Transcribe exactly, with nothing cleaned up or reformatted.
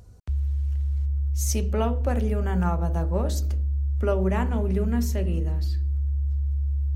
Si plou per lluna nova d'agost, plourà nou llunes seguides.